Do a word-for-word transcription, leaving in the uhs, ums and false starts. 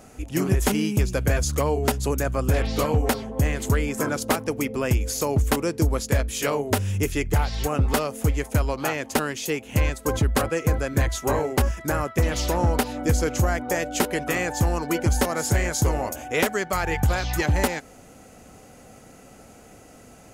Unity is the best goal, so never let go. Hands raised in a spot that we blaze, so through to do a step show. If you got one love for your fellow man, turn shake hands with your brother in the next row. Now dance strong, this a track that you can dance on. We can start a sandstorm. Everybody clap your hands.